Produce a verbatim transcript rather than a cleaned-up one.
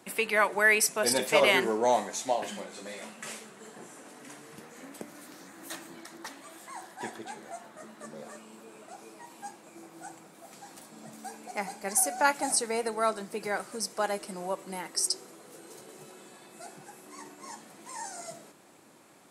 Figure out where he's supposed to fit in. And then tell her we were wrong. The smallest one is a male. Get a picture of that. Yeah, gotta sit back and survey the world and figure out whose butt I can whoop next.